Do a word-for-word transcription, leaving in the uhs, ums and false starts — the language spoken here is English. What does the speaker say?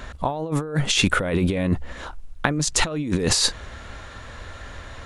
"Oliver," she cried again, "I must tell you this."